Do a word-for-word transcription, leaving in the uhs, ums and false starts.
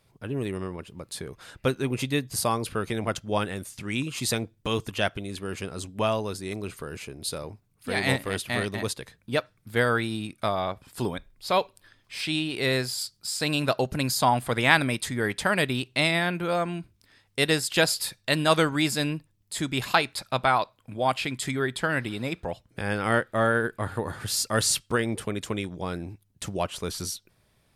I didn't really remember much about two. But when she did the songs for Kingdom Hearts one and three, she sang both the Japanese version as well as the English version. So very yeah, well versed, very and, linguistic. And, yep, very uh, fluent. So she is singing the opening song for the anime To Your Eternity, and um, it is just another reason to be hyped about watching To Your Eternity in April. And our our our, our, our spring twenty twenty-one to watch list is